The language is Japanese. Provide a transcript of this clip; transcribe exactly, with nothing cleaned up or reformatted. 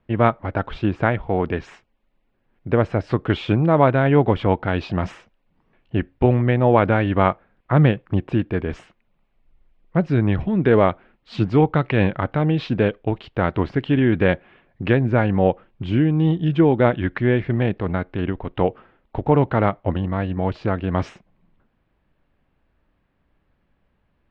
は私、西宝です。では早速、新な話題をご紹介します。いっぽんめの話題は、雨についてです。まず日本では、静岡県熱海市で起きた土石流で、現在もじゅうにん以上が行方不明となっていること、心からお見舞い申し上げます。